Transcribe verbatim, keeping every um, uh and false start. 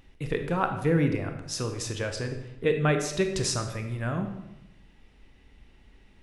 If it got very damp, Sylvie suggested, it might stick to something, you know?